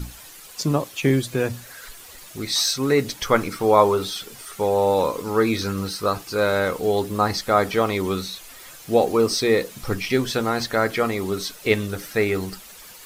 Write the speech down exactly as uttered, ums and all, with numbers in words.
It's not Tuesday. We slid twenty-four hours for reasons that uh, old Nice Guy Johnny was, what we'll say, producer Nice Guy Johnny was in the field.